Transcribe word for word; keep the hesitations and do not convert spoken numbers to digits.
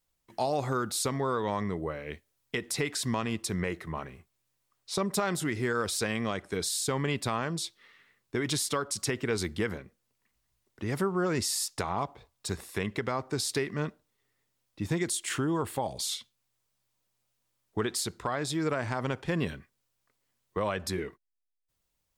all heard somewhere along the way, it takes money to make money. Sometimes we hear a saying like this so many times that we just start to take it as a given. But do you ever really stop to think about this statement? Do you think it's true or false? Would it surprise you that I have an opinion? Well, I do.